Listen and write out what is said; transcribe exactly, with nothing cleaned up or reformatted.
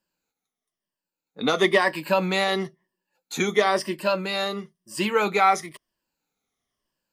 Another guy could come in. Two guys could come in. Zero guys could come in.